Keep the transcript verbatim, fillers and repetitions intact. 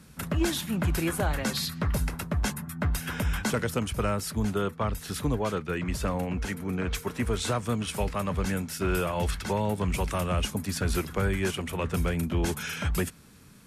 E às vinte e três horas. Já cá estamos para a segunda parte, segunda hora da emissão Tribuna Desportiva. Já vamos voltar novamente ao futebol, vamos voltar às competições europeias, vamos falar também do Benfica.